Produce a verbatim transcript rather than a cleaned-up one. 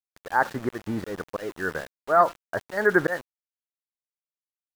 to actually give a D J to play at your event? Well, a standard event